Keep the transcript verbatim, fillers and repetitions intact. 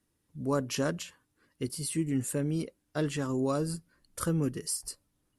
Bouadjadj est issu d'une famille algéroise très modeste.